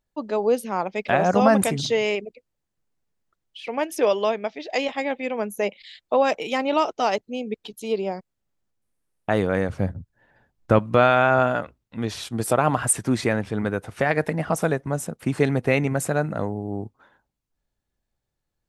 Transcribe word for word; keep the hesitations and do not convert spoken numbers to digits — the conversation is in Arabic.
اتجوزها على فكرة، آه بس هو ما رومانسي. كانش ما كانش رومانسي والله، ما فيش اي حاجة فيه رومانسية. هو يعني لقطة اتنين بالكتير يعني. ايوه ايوه فاهم. طب آه، مش بصراحة ما حسيتوش يعني الفيلم ده. طب في حاجة تانية حصلت مثلا في فيلم تاني مثلا او